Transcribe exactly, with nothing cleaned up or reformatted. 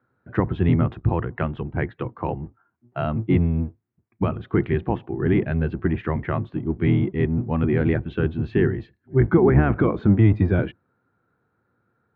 drop us an email to pod at guns on pegs dot com um, in, well, as quickly as possible, really, and there's a pretty strong chance that you'll be in one of the early episodes of the series. We've got, we have got some beauties, actually.